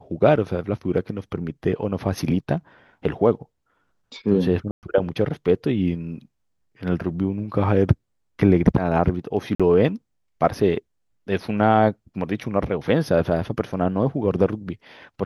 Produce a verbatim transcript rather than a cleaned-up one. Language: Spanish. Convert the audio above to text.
jugar, o sea, es la figura que nos permite o nos facilita el juego. Entonces Sí, es una figura de mucho respeto y en, en el rugby uno nunca va a ver que le gritan al árbitro, o si lo ven, parce, es una, como he dicho, una reofensa, o sea, esa persona no es jugador de rugby,